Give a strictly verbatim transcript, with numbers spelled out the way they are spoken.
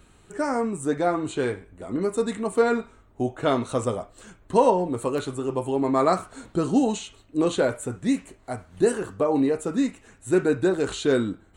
קם זה גם שגם אם הצדיק נופל, הוא קם חזרה. פה מפרש את זה רב אברהם המלאך, פירוש לא שהצדיק, הדרך בה הוא נהיה צדיק, זה בדרך של